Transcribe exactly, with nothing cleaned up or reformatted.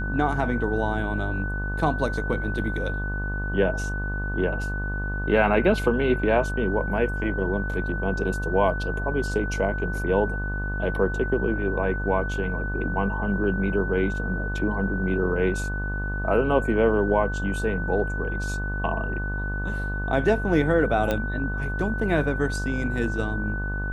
not having to rely on um, complex equipment to be good. Yes, yes. Yeah, and I guess for me, if you ask me what my favorite Olympic event is to watch, I'd probably say track and field. I particularly like watching like the one hundred meter race and the two hundred meter race. I don't know if you've ever watched Usain Bolt race. Uh, I've definitely heard about him, and I don't think I've ever seen his um